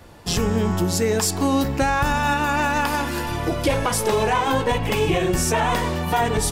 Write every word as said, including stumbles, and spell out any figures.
Juntos escutar o que a Pastoral da Criança vai nos